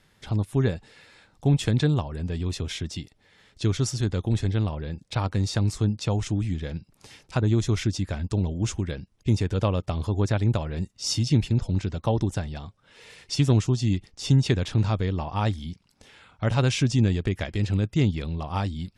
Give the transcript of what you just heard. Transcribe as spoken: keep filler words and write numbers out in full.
常的夫人龚全珍老人的优秀事迹。九十四岁的龚全珍老人扎根乡村，教书育人，他的优秀事迹感动了无数人，并且得到了党和国家领导人习近平同志的高度赞扬。习总书记亲切地称他为老阿姨，而他的事迹呢也被改编成了电影《老阿姨》，